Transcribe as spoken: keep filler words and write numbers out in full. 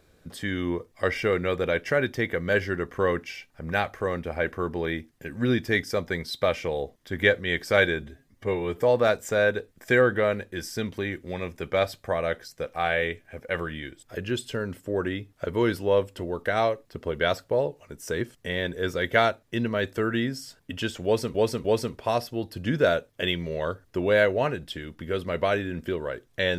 to our show know that I try to take a measured approach. I'm not prone to hyperbole. It really takes something special to get me excited. But with all that said, Theragun is simply one of the best products that I have ever used. I just turned forty. I've always loved to work out, to play basketball when it's safe. And as I got into my thirties, it just wasn't wasn't wasn't possible to do that anymore the way I wanted to because my body didn't feel right. And